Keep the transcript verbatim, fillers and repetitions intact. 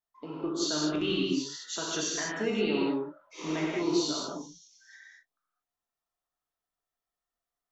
include some keys such as Ethereum, Metal Sum.